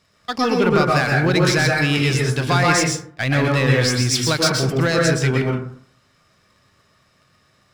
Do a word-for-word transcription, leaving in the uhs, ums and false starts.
Talk a little bit about that. What exactly is the device? I know there's these flexible threads that they would